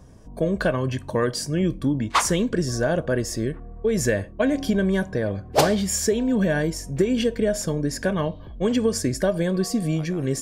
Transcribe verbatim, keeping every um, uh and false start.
com um canal de cortes no YouTube sem precisar aparecer? Pois é, olha aqui na minha tela, mais de cem mil reais desde a criação desse canal, onde você está vendo esse vídeo nesse